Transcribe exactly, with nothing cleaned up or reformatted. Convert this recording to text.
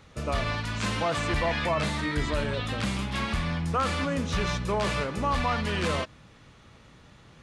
Да, спасибо партии за это. Так нынче что же, мамма миа.